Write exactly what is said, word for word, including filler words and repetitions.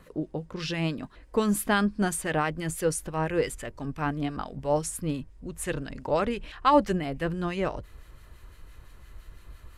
u okruženju. Konstantna saradnja se ostvaruje sa kompanijama u Bosni, u Crnoj Gori, a od nedavno je od